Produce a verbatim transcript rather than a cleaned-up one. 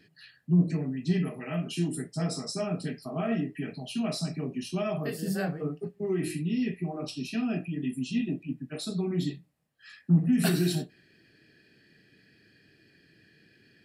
Donc on lui dit, ben voilà, monsieur, vous faites ça, ça, ça, tel travail, et puis attention, à cinq heures du soir, tout le boulot est fini, et puis on lâche les chiens, et puis il y a les vigiles, et puis il n'y a plus personne dans l'usine. Donc lui, il faisait son